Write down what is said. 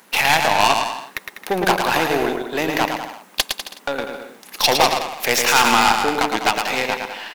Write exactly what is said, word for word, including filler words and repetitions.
แคสหรอพุ่งกลับมาให้กูเล่นกับเออเขาแบบเฟซไทม์มาพุ่งกลับอยู่ต่างประเทศอะ